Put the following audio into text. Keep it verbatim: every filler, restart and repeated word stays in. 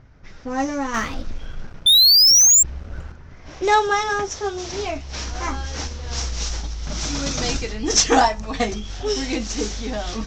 Want a ride? No, my mom's coming here. Uh, no. You wouldn't make it in the driveway. We're gonna take you home.